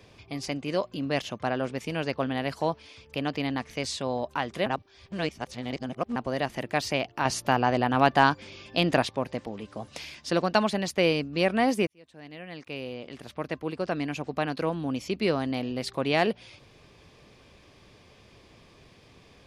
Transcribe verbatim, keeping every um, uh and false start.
en sentido inverso para los vecinos de Colmenarejo que no tienen acceso al tren, no van a poder acercarse hasta la de la Navata en transporte público. Se lo contamos en este viernes dieciocho de enero, en el que el transporte público también nos ocupa en otro municipio, en el Escorial.